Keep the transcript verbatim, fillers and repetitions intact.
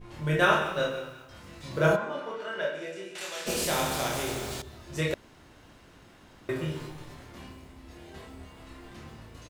मिनात ब्रह्मपुत्र नदीची एक मोठी शाखा आहे जे